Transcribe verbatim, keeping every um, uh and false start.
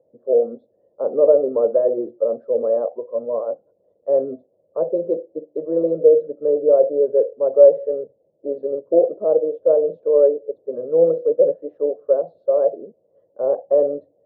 informs uh, not only my values, but I'm sure my outlook on life. And I think it, it, it really embeds with me the idea that migration is an important part of the Australian story. It's been enormously beneficial for our society. Uh, and